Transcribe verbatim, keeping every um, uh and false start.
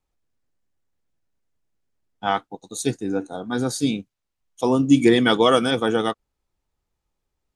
Ah, com toda certeza, cara. Mas assim, falando de Grêmio agora, né? Vai jogar